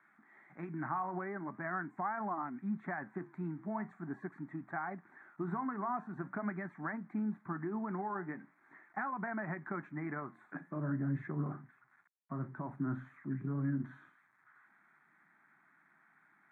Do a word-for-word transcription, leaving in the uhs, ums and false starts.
Aiden Holloway and LeBaron Philon each had fifteen points for the six and two Tide, whose only losses have come against ranked teams Purdue and Oregon. Alabama head coach Nate Oates. I thought our guys showed a lot of toughness, resilience.